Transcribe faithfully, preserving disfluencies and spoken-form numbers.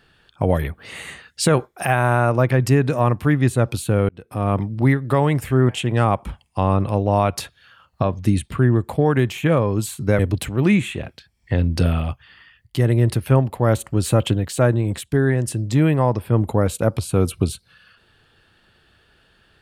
How are you? So, uh, like I did on a previous episode, um, we're going through catching up on a lot of these pre-recorded shows that we're able to release yet. And uh, getting into FilmQuest was such an exciting experience, and doing all the FilmQuest episodes was